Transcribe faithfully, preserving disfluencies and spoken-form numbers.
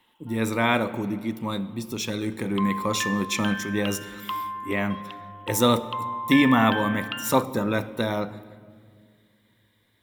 Ugye ez rárakódik, itt majd biztos előkerül még hasonló, hogy sajnos ugye ez ilyen, ezzel a témával, meg szakterülettel